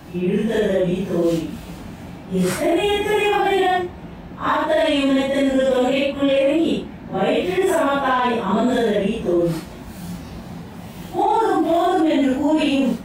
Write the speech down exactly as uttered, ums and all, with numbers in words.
இழுத்ததடி தோழி. எத்தனை எத்தனை வகைகள்! அத்தனையும் எத்தனை தொகைக்குள் இறங்கி வயிற்றில் சமத்தாய் அமர்ந்ததடி தோழி. போதும் போதும் என்று கூறியும்